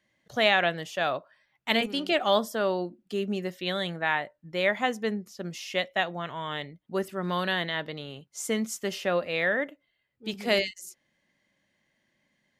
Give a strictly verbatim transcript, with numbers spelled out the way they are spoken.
play out on the show. And I think it also gave me the feeling that there has been some shit that went on with Ramona and Ebony since the show aired, because